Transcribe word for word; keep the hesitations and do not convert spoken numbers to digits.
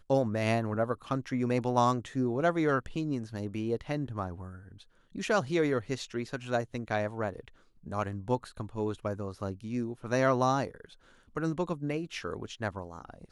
O man, whatever country you may belong to, whatever your opinions may be, attend to my words. You shall hear your history such as I think I have read it, not in books composed by those like you, for they are liars, but in the book of nature, which never lies.